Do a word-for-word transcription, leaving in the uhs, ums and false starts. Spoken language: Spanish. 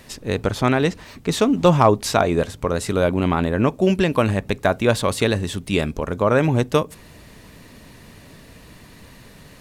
eh, personales, que son dos outsiders, por decirlo de alguna manera. No cumplen con las expectativas sociales de su tiempo. Recordemos esto.